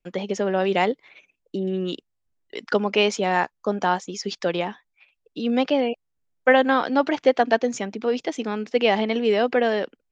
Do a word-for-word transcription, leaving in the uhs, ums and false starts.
antes de que se vuelva viral y eh, como que decía, contaba así su historia y me quedé, pero no, no presté tanta atención, tipo, viste así cuando te quedas en el video, pero